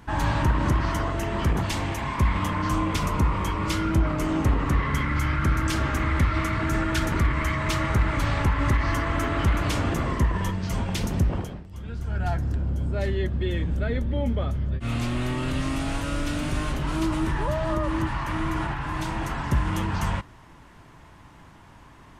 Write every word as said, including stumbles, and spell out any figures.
Заебись, заебумба!